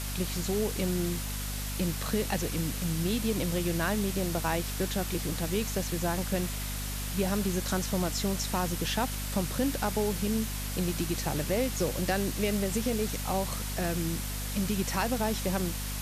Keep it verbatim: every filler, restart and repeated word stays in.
so im, im, also im, im Medien, im regionalen Medienbereich wirtschaftlich unterwegs, dass wir sagen können, wir haben diese Transformationsphase geschafft, vom Print-Abo hin in die digitale Welt. So, und dann werden wir sicherlich auch ähm, im Digitalbereich, wir haben